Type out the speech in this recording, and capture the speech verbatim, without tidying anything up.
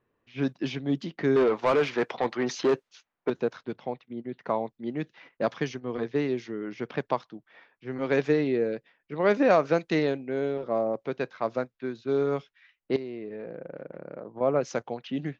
Je, je me dis que voilà, je vais prendre une sieste peut-être de trente minutes, quarante minutes, et après je me réveille et je, je prépare tout. Je me réveille, euh, je me réveille à vingt et une heures, à, peut-être à vingt-deux heures, et euh, voilà, ça continue.